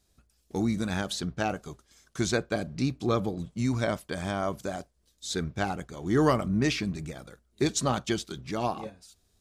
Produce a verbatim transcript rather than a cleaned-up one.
Or are we going to have simpatico? Because at that deep level, you have to have that simpatico. You're on a mission together. It's not just a job. Yes.